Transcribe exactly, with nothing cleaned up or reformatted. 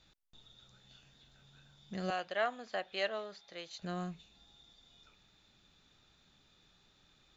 мелодрама за первого встречного